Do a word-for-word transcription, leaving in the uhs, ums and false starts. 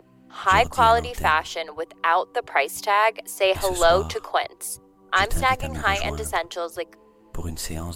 High quality fashion without the price tag. Say hello to Quince. I'm snagging high-end essentials like